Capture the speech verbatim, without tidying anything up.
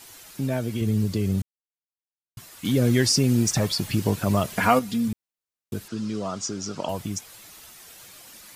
navigating the dating, you know, you're seeing these types of people come up. How do you, with the nuances of all these